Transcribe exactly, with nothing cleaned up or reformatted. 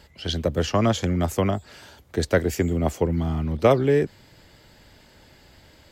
sesenta personas en una zona que está creciendo de una forma notable.